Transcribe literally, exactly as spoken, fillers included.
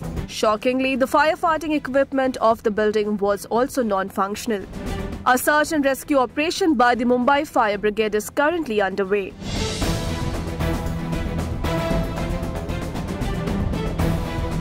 Shockingly, the firefighting equipment of the building was also non-functional. A search and rescue operation by the Mumbai Fire Brigade is currently underway.